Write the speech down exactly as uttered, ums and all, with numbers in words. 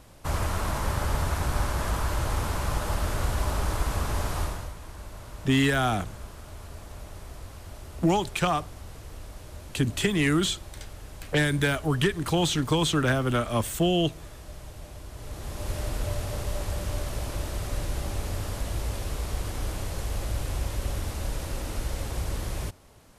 The uh, World Cup continues, and uh, we're getting closer and closer to having a, a full